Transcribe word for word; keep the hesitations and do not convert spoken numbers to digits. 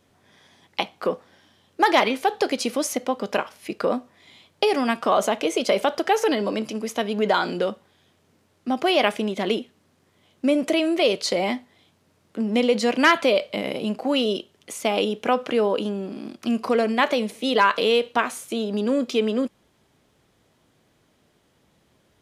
Ecco, magari il fatto che ci fosse poco traffico era una cosa che sì, ci hai fatto caso nel momento in cui stavi guidando, ma poi era finita lì. Mentre invece nelle giornate eh, in cui sei proprio in, incolonnata in fila e passi minuti e minuti